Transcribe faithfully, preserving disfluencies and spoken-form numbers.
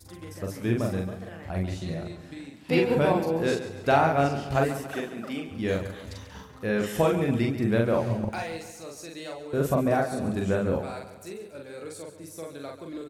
Was will man denn eigentlich mehr? Ihr könnt äh, daran partizipieren, indem ihr äh, folgenden Link, den werden wir auch noch äh, vermerken und den werden wir auch